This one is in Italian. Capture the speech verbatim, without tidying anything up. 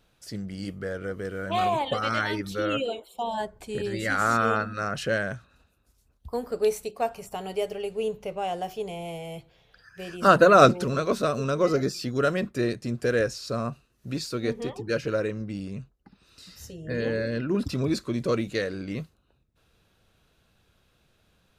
Justin Bieber, per Eh, lo vedevo Maroon five, anch'io, per infatti. Sì, sì. Rihanna, cioè... Comunque questi qua che stanno dietro le quinte, poi alla fine, vedi, Ah, tra sono l'altro, più, una cosa, più una cosa che grandi. sicuramente ti interessa, visto che a te ti Mhm. piace l'R and B, Sì. eh, l'ultimo disco di Tori Kelly,